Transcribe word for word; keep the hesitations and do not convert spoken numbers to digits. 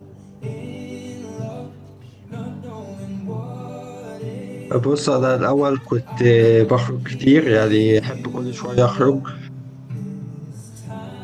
بص انا الاول كنت بخرج كتير، يعني احب كل شويه اخرج